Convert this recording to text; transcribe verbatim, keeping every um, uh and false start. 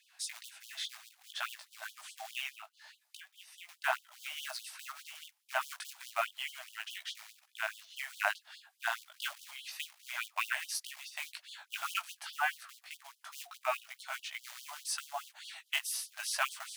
signification changes that for either that we as a society, that particular value and rejection that you had, um, you know, we think we are biased. We think a lot of the time when people talk about the coaching, when someone, it's the self-reflection